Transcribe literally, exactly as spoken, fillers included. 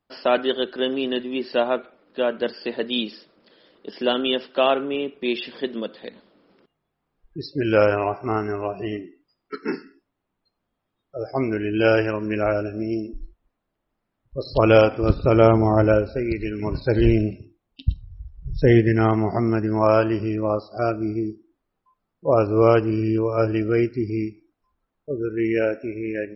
सादिक अकरमी नदवी साहब का दर्स हदीस इस्लामी अफकार में पेश खिदमत है। बिस्मिल्लाहिर्रहमानिर्रहीम। अल्हम्दुलिल्लाहि रब्बिल आलमीन वस्सलातु वस्सलामु अला सय्यिदिल मुरसलीन सय्यिदिना मुहम्मद व आलिहि व अस्हाबिहि व अज़वाजिहि व अहलि बैतिहि व ज़ुर्रिय्यातिहि